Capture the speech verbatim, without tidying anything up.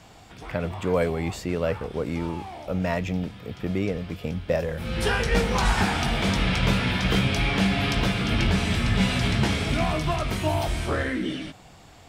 kind of joy where you see like what you imagined it to be and it became better.